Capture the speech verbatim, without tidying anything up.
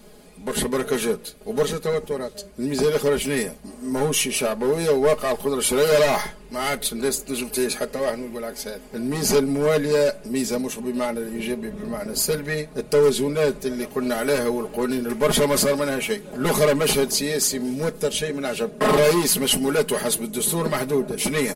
برشا بركجات وبرشا توترات. الميزانية خرجنية ماهوش شعبوية، وواقع القدرة الشرائية راح، ما عادش الناس تنجم تعيش، حتى واحد يقول عكس هذا. الميزة الموالية ميزة مش بمعنى الإيجابي، بالمعنى السلبي. التوازنات اللي قلنا عليها والقوانين البرشا ما صار منها شيء. الأخرى مشهد سياسي موتر، شيء من عجب. الرئيس مشمولاته حسب الدستور محدودة. شنية؟